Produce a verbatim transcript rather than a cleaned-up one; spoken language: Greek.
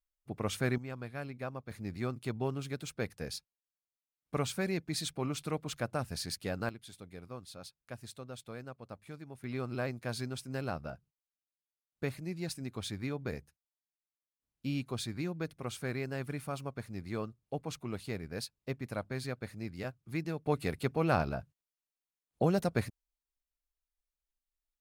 που προσφέρει μια μεγάλη γκάμα παιχνιδιών και μπόνους για τους παίκτες. Προσφέρει επίσης πολλούς τρόπους κατάθεσης και ανάληψης των κερδών σας, καθιστώντας το ένα από τα πιο δημοφιλή online καζίνο στην Ελλάδα. Παιχνίδια στην είκοσι δύο μπετ. Η είκοσι δύο μπετ προσφέρει ένα ευρύ φάσμα παιχνιδιών, όπως κουλοχέριδες, επιτραπέζια παιχνίδια, βίντεο πόκερ και πολλά άλλα. Όλα τα παιχνίδια